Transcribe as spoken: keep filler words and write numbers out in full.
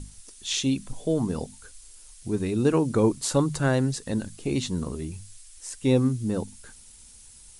sheep whole milk, with a little goat sometimes and occasionally skim milk.